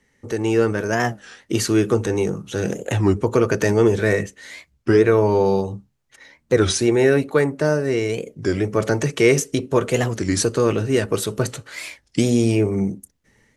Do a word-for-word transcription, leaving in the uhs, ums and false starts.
contenido en verdad y subir contenido. O sea, es muy poco lo que tengo en mis redes, pero, pero sí me doy cuenta de, de lo importante que es y por qué las utilizo todos los días, por supuesto. Y,